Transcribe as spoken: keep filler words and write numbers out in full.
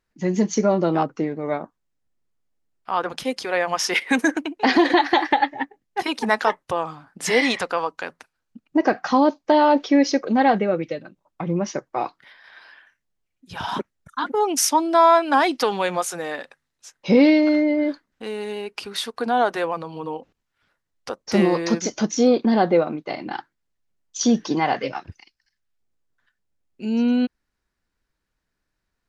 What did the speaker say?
全然違うんだなっていうのが。ああ、でもケーキ羨ましい。ケーキなかった。ゼリーとかばっかやった。なんか変わった給食ならではみたいなのありましたか？いや、多分そんなないと思いますね。へえ、えー、給食ならではのもの。だっその土て、地、土地ならではみたいな、地域ならではみたいうーん、